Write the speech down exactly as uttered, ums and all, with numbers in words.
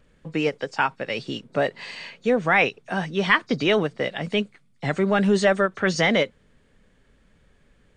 be at the top of the heap. But you're right. Uh, you have to deal with it. I think everyone who's ever presented